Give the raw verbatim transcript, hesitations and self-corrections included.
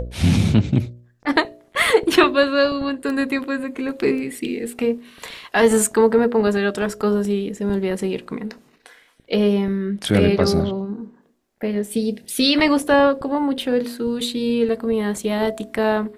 Ya ha pasado un montón de tiempo desde que lo pedí. Sí, es que a veces como que me pongo a hacer otras cosas y se me olvida seguir comiendo. Em, Suele pasar. pero, pero sí, sí me gusta como mucho el sushi, la comida asiática.